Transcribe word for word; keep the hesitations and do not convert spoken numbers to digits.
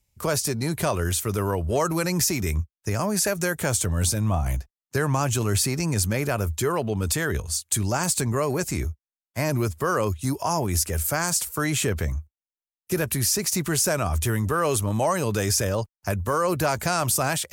Quest did new colors for their award-winning seating. They always have their customers in mind. Their modular seating is made out of durable materials to last and grow with you. And with Burrow, you always get fast, free shipping. Get up to sixty percent off during Burrow's Memorial Day sale at burrow.com slash